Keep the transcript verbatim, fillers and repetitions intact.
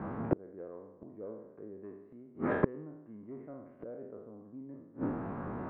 Udział w tej edycji. Jestem pięćdziesiąt cztery, to są gminy